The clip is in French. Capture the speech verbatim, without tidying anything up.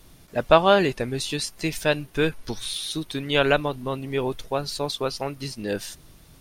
La parole est à Monsieur Stéphane Peu, pour soutenir l'amendement numéro trois cent soixante-dix-neuf.